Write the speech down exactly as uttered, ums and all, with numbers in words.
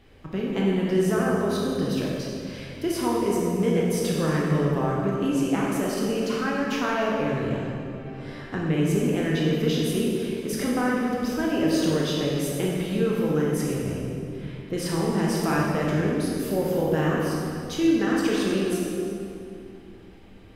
and in a desirable school district. This home is minutes to Bryan Boulevard with easy access to the entire Triad area. Amazing energy efficiency is combined with plenty of storage space and beautiful landscaping. This home has five bedrooms, four full baths, two master suites,